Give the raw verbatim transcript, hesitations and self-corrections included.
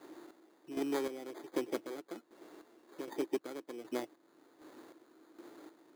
Mundo de la Resistencia Polaca fue ejecutado por los nazis.